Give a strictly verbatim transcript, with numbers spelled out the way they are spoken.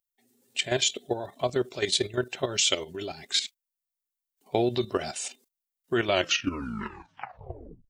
chest or other place in your torso relax. Hold the breath. Relax your neck.